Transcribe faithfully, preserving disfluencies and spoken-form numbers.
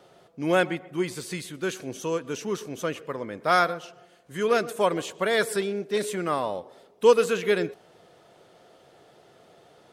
no âmbito do exercício das, funções, das suas funções parlamentares, violando de forma expressa e intencional todas as garantias